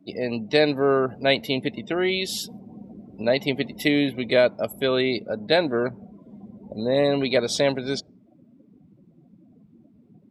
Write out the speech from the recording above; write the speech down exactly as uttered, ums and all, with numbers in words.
in Denver nineteen fifty-threes. nineteen fifty-twos, we got a Philly, a Denver, and then we got a San Francisco.